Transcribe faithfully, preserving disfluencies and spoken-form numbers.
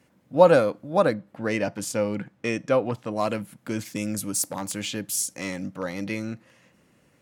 What a what a great episode. It dealt with a lot of good things with sponsorships and branding.